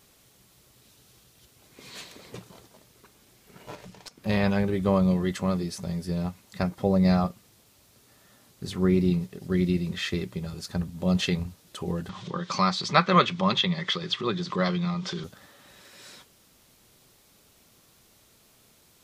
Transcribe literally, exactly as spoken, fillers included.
And I'm going to be going over each one of these things, you know, kind of pulling out this radiating, radiating shape, you know, this kind of bunching toward where it clasps. It's not that much bunching, actually. It's really just grabbing onto